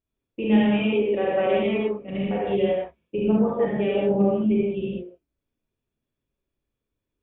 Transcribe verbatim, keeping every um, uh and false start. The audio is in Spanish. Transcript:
Finalmente, tras varias evoluciones fallidas, firma por Santiago Morning de Chile.